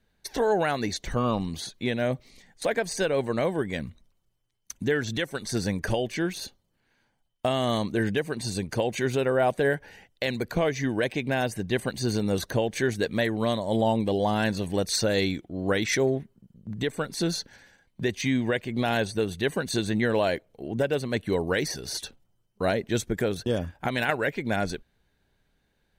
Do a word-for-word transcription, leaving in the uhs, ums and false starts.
throw around these terms, you know. It's like I've said over and over again. There's differences in cultures. Um, there's differences in cultures that are out there. And because you recognize the differences in those cultures that may run along the lines of, let's say, racial differences, that you recognize those differences and you're like, well, that doesn't make you a racist, right? Just because, yeah. I mean, I recognize it.